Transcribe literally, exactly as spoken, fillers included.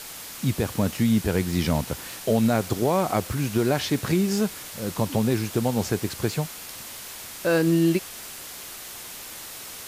hyper pointue, hyper exigeante. On a droit à plus de lâcher prise quand on est justement dans cette expression ? euh, les...